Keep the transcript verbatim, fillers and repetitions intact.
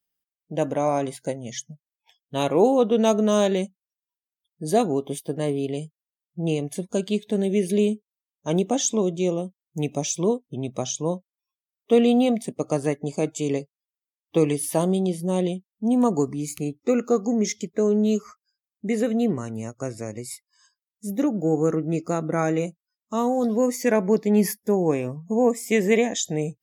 Добрались, конечно. Народу нагнали. Завод установили. Немцев каких-то навезли. А не пошло дело. Не пошло и не пошло. То ли немцы показать не хотели, то ли сами не знали. Не могу объяснить. Только гумишки-то у них безо внимания оказались. С другого рудника брали. А он вовсе работы не стоил. Вовсе зряшный.